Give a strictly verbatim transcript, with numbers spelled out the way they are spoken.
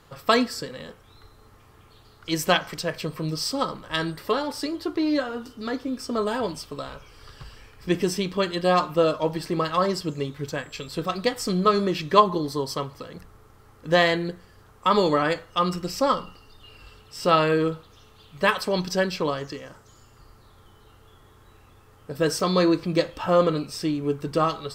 face in it is that protection from the sun. And Flail seemed to be uh, making some allowance for that. Because he pointed out that obviously my eyes would need protection. So if I can get some gnomish goggles or something, then I'm alright under the sun. So that's one potential idea. If there's some way we can get permanency with the darkness